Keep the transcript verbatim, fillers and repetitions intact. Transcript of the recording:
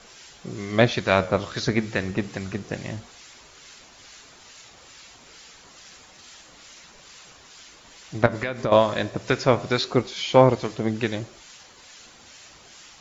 ماشي، ده ده رخيصة جدا جدا جدا يعني. ده بجد اه، انت بتدفع في ديسكورد في الشهر تلتمية جنيه.